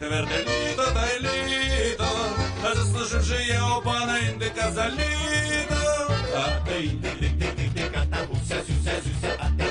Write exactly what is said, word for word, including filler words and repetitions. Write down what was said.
Вертер літо та й літо, а заслуживши є у пана індика за літо. А ти індик, дик, дик, дик, дик, а та гуся, зюся, зюся, а ти